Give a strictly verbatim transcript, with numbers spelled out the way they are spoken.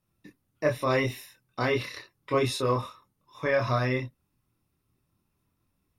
effaith eich croeso hwyrhau